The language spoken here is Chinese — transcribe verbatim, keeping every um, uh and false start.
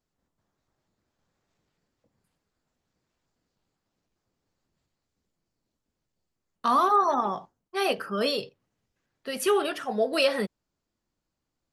哦，那也可以。对，其实我觉得炒蘑菇也很。